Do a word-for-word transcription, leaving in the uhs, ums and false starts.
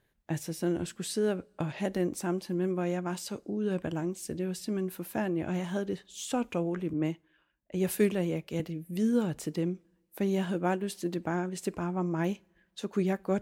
Altså sådan at skulle sidde og have den samtale med dem, hvor jeg var så ude af balance. Det var simpelthen forfærdeligt, og jeg havde det så dårligt med, at jeg følte, at jeg gav det videre til dem. For jeg havde bare lyst til det bare, hvis det bare var mig, så kunne jeg godt